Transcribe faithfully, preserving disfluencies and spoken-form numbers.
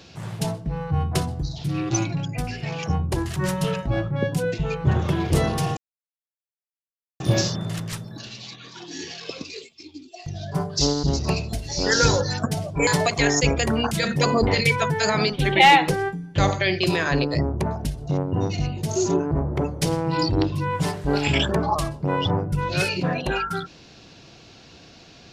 पचास सेकंड जब तक होते नहीं तब तक हम टॉप ट्वेंटी में आने गए।